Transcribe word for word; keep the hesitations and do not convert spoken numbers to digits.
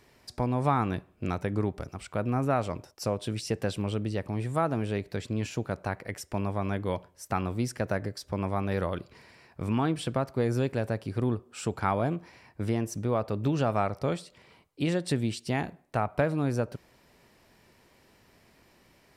eksponowany na tę grupę, na przykład na zarząd, co oczywiście też może być jakąś wadą, jeżeli ktoś nie szuka tak eksponowanego stanowiska, tak eksponowanej roli. W moim przypadku jak zwykle takich ról szukałem, więc była to duża wartość i rzeczywiście ta pewność zatrudnienia